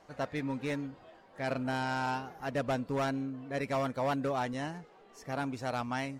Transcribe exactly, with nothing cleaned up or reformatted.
Tetapi mungkin karena ada bantuan dari kawan-kawan doanya, sekarang bisa ramai.